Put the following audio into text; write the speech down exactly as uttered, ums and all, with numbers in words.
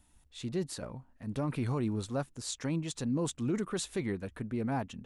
She did so, and Don Quixote was left the strangest and most ludicrous figure that could be imagined.